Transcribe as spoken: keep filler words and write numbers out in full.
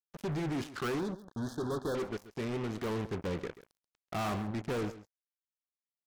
to do these trades, you should look at it the same as going to Vegas. Um, because